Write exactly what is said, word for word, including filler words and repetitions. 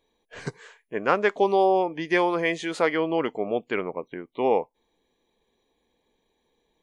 なんでこのビデオの編集作業能力を持ってるのかというと、